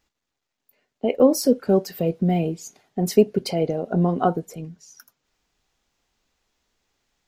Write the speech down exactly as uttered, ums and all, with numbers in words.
They also cultivate maize and sweet potato among other things.